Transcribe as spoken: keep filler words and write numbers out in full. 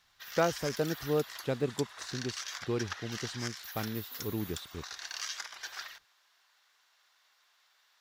شاہ سلطنت وٲژ چندرگپت سندِس دورِ حکوٗمتس منٛز پننِس عروجس پٮ۪ٹھ۔